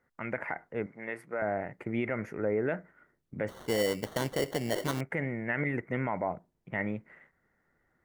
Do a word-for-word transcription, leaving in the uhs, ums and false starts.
عندك حق بنسبة كبيرة مش قليلة. بس بس أنا شايف إن إحنا ممكن نعمل الاتنين مع بعض يعني.